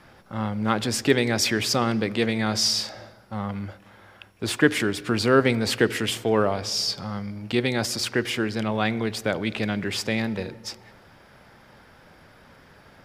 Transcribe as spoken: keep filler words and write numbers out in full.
um, not just giving us your Son, but giving us um, the Scriptures, preserving the Scriptures for us, um, giving us the Scriptures in a language that we can understand it.